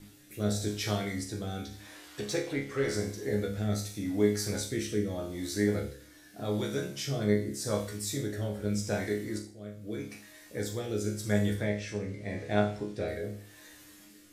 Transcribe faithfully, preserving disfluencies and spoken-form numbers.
plus to Chinese demand, particularly present in the past few weeks and especially on New Zealand. Uh, within China itself, consumer confidence data is quite weak, as well as its manufacturing and output data.